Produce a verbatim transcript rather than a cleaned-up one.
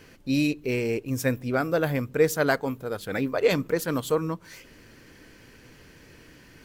y eh, incentivando a las empresas la contratación. Hay varias empresas en Osorno